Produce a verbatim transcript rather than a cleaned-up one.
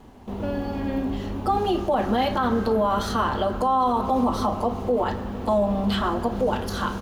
อืมก็มีปวดเมื่อยตามตัวค่ะแล้วก็ตรงหัวเข่าก็ปวดตรงเท้าก็ปวดค่ะ